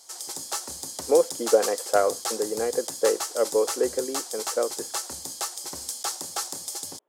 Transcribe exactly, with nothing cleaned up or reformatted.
Most Cuban exiles in the United States are both legally and self-displaced.